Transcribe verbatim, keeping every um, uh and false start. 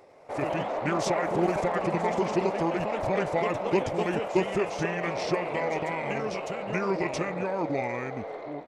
fifty, near side forty-five to the numbers, to the thirty, twenty-five, the twenty, the fifteen, and shoved out of bounds near the ten-yard line.